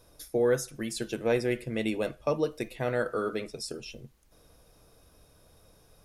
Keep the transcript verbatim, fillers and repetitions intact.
Forest Research Advisory Committee went public to counter Irving's assertion.